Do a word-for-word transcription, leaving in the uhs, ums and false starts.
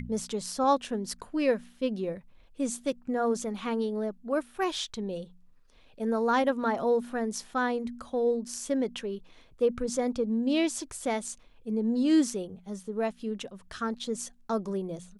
Mister Saltram's queer figure, his thick nose and hanging lip were fresh to me. In the light of my old friend's fine, cold symmetry, they presented mere success in amusing as the refuge of conscious ugliness.